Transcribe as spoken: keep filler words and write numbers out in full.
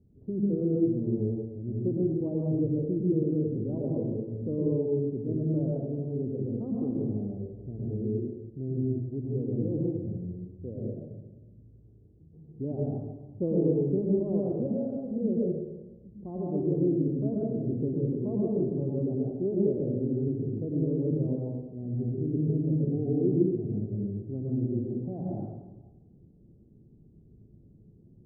two-thirds rule. You couldn't quite get two-thirds of the delegates, so the Democrats went with a compromise candidate named Woodrow Wilson instead. Yeah, so Jim Clark just missed probably getting the president because the Republican Party got split that year because Teddy Roosevelt and his independent Bull Moose campaign running against Taft.